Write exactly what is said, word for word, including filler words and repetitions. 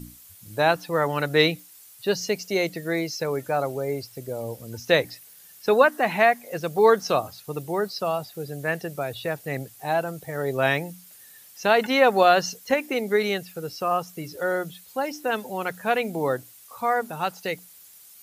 That's where I want to be. Just sixty-eight degrees, so we've got a ways to go on the steaks. So what the heck is a board sauce? Well, the board sauce was invented by a chef named Adam Perry Lang. His idea was, take the ingredients for the sauce, these herbs, place them on a cutting board, carve the hot steak